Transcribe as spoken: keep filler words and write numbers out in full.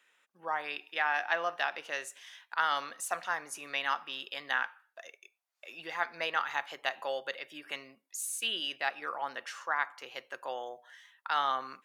Right. Yeah, I love that because um, sometimes you may not be in that. You have may not have hit that goal, but if you can see that you're on the track to hit the goal, um,